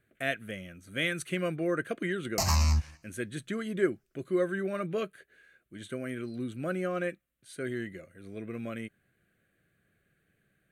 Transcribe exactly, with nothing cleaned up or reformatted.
at Vans. Vans came on board a couple years ago and said, just do what you do. Book whoever you want to book. We just don't want you to lose money on it. So here you go. Here's a little bit of money.